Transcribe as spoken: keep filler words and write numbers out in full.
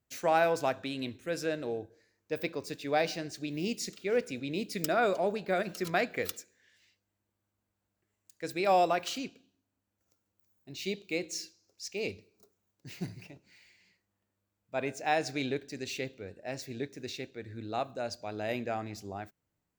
trials like being in prison or difficult situations, we need security. We need to know, are we going to make it? Because we are like sheep. And sheep get scared. Okay. But it's as we look to the shepherd, as we look to the shepherd who loved us by laying down his life,